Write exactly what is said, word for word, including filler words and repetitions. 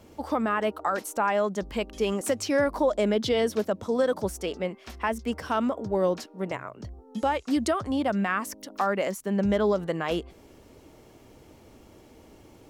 Chromatic art style depicting satirical images with a political statement has become world-renowned. But you don't need a masked artist in the middle of the night